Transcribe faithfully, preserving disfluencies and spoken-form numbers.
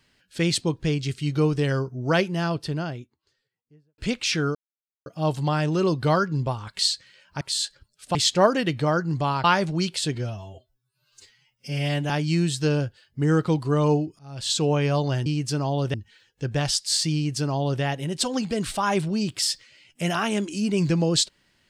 Facebook page, if you go there right now tonight, is a picture of my little garden box. I started a garden box five weeks ago, and I used the Miracle-Gro uh, soil and seeds and all of that, the best seeds and all of that. And it's only been five weeks, and I am eating the most